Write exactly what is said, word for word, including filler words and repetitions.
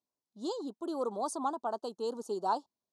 ஏன் இப்படி ஒரு மோசமான படத்தை தேர்வு செய்தாய்?